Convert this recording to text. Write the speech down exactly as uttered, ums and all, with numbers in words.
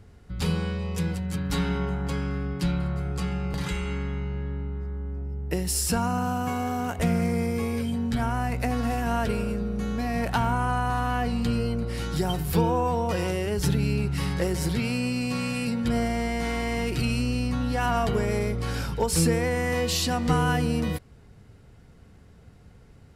אשא עיניי אל ההרים, מאין יבוא עזרי, עזרי מעם יהוה עושה שמיים